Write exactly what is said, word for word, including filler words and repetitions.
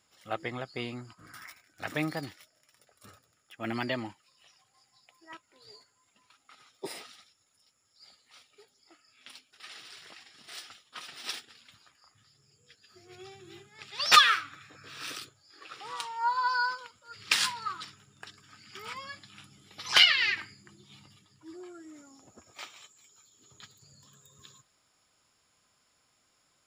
Laping-laping. Laping kan? Coba naman dia mo. Laping.